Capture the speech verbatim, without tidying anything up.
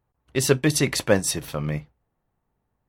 It's a bit expensive for me.